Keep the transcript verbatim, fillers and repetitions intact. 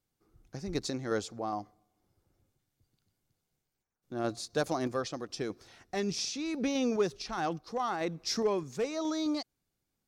I think it's in here as well. No, it's definitely in verse number two. And she, being with child, cried, travailing